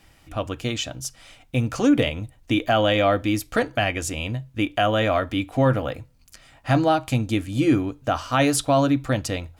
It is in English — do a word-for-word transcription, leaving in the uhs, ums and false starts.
publications, including the L A R B's print magazine, the L A R B Quarterly. Hemlock can give you the highest quality printing